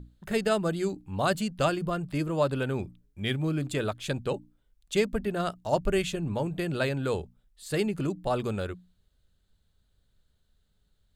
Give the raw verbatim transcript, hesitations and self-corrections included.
Qaeda మరియు మాజీ Taliban తీవ్రవాదులను నిర్మూలించే లక్ష్యంతో చేపట్టిన ఆపరేషన్ మౌంటైన్ లయన్లో సైనికులు పాల్గొన్నారు.